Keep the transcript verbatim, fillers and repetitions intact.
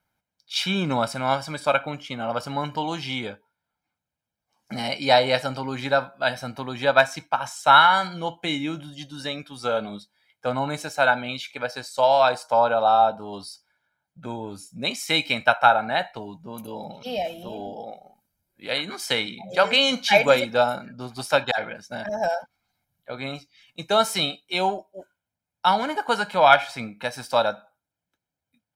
contínua, assim, não vai ser uma história contínua, ela vai ser uma antologia. Né? E aí essa antologia, essa antologia vai se passar no período de duzentos anos. Então não necessariamente que vai ser só a história lá dos... dos nem sei quem, tataraneto? Do, do, e aí? Do, e aí não sei. De alguém antigo aí, da, dos do Targaryens, né? Uhum. Alguém... Então, assim, eu... A única coisa que eu acho, assim, que essa história